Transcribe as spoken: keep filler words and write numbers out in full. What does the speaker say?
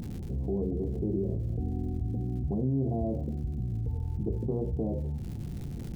for your video. When you have the perfect